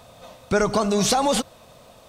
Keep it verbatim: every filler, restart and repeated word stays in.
Pero cuando usamos